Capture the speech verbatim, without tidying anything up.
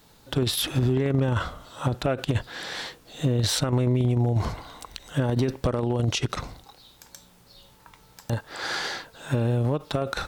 То есть время атаки самый минимум, одет поролончик. Вот так.